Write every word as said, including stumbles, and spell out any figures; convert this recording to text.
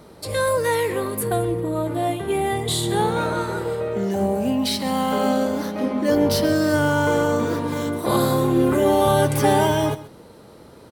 将来揉曾过了眼霜，楼影下冷彻啊，恍若的